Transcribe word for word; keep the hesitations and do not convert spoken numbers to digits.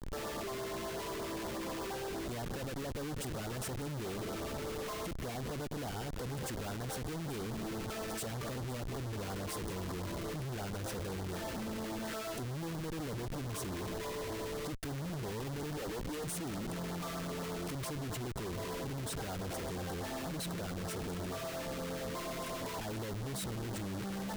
प्यार का बदला कभी चुका ना सकेंगे कि प्यार का बदला कभी चुका ना सकेंगे, चाहकर भी आपको भुला ना सकेंगे, भुला ना सकेंगे। तुम ही मेरे लबों की हंसी कि तुम ही हो मेरे लबों की हंसी, तुमसे बिछड़ के फिर मुस्कुरा ना सकेंगे, मुस्कुरा ना सकेंगे। I love you Sonu ji.